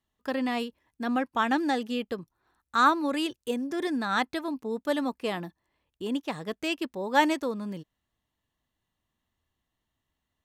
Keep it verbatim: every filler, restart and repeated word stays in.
ലോക്കറിനായി നമ്മൾ പണം നൽകിയിട്ടും ആ മുറിയിൽ എന്തൊരു നാറ്റവും പൂപ്പലും ഒക്കെയാണ്; എനിക്ക് അകത്തേക്ക് പോകാനേ തോന്നുന്നില്ല.